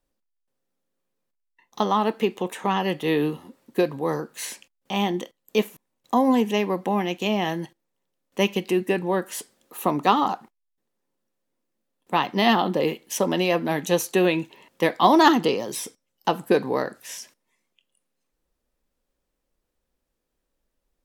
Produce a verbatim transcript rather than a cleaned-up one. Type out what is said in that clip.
A lot of people try to do good works, and if only they were born again, they could do good works from God. Right now, they so many of them are just doing their own ideas of good works.